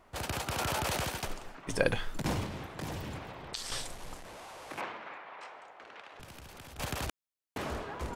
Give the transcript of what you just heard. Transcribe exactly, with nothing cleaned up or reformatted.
He's dead.